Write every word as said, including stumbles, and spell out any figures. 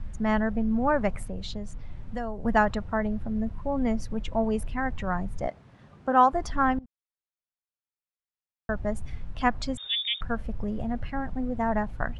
manner been more vexatious, though without departing from the coolness which always characterized it. But all the time purpose kept his perfectly and apparently without effort.